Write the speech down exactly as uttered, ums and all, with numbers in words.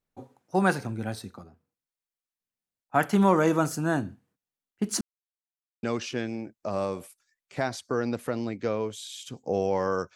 홈에서 경기를 할 수 있거든. 발티모어 레이번스는 피츠 notion of Casper and the Friendly Ghost or